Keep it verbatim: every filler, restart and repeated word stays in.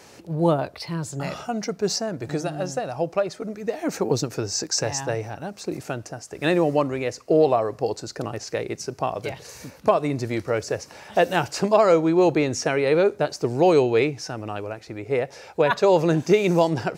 worked, hasn't it? one hundred percent, because mm. that, as I say, the whole place wouldn't be there if it wasn't for the success yeah. they had. Absolutely fantastic. And anyone wondering, yes, all our reporters can ice skate. It's a part of the, yes. part of the interview process. Uh, now, tomorrow we will be in Sarajevo. That's the royal we. Sam and I will actually be here, where Torvill and Dean won that